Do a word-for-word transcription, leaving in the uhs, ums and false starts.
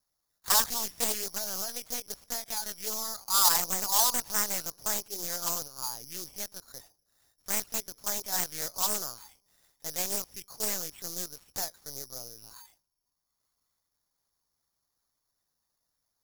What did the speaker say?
How can you say to your brother, let me take the speck out of your eye, when all the time there's a plank in your own eye? You hypocrite. First take the plank out of your own eye, and then you'll see clearly to remove the speck from your brother's eye.